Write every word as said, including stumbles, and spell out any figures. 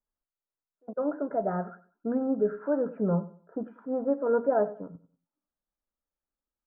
C'est donc son cadavre, muni de faux documents, qui est utilisé pour l'opération.